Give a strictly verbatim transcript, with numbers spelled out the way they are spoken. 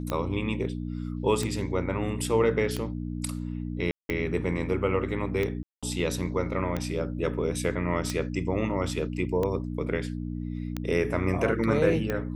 estados límites, o si se encuentra en un sobrepeso, eh, dependiendo del valor que nos dé, si ya se encuentra en obesidad, ya puede ser en obesidad tipo uno, obesidad tipo dos o tipo tres. Eh, también te Ok. recomendaría